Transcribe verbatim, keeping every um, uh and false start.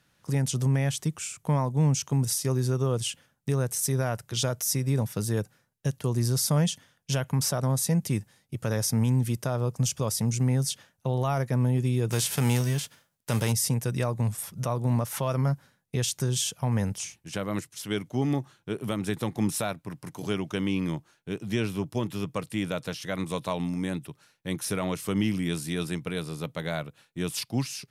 clientes domésticos, com alguns comercializadores de eletricidade que já decidiram fazer atualizações, já começaram a sentir, e parece-me inevitável que nos próximos meses a larga maioria das famílias também sinta de, algum, de alguma forma estes aumentos. Já vamos perceber como. Vamos então começar por percorrer o caminho desde o ponto de partida até chegarmos ao tal momento em que serão as famílias e as empresas a pagar esses custos.